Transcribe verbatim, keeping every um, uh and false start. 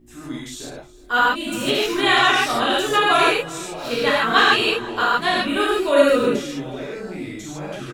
আপনি যে সুরে আমার সমালোচনা করেন সেটা আমাকে আপনার বিরোধী করে তোলে।